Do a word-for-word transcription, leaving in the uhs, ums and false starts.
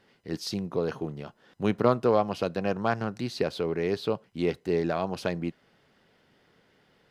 el cinco de junio. Muy pronto vamos a tener más noticias sobre eso y este, la vamos a invitar.